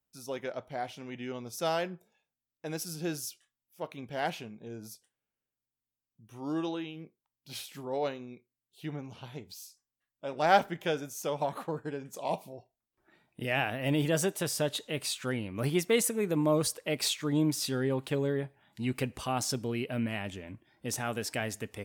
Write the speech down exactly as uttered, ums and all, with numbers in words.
This is like a, a passion we do on the side. And this is his fucking passion, is brutally destroying human lives. I laugh because it's so awkward and it's awful. Yeah, and he does it to such extreme. Like, he's basically the most extreme serial killer you could possibly imagine, is how this guy's depicted.